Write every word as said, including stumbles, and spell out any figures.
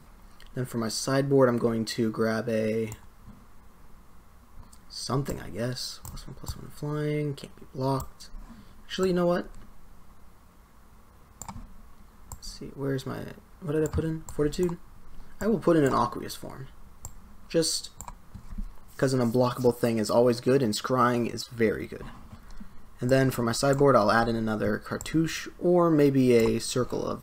Then for my sideboard, I'm going to grab a something, I guess. Plus one, plus one flying, can't be blocked. Actually, you know what? Let's see, where's my, what did I put in? Fortitude? I will put in an Aqueous form. Just because an unblockable thing is always good, and scrying is very good. And then for my sideboard, I'll add in another cartouche, or maybe a circle of